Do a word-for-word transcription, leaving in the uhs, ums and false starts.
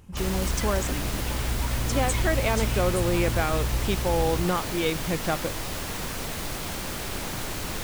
Juneau's tourism manager. Yeah, I've heard anecdotally about people not being picked up at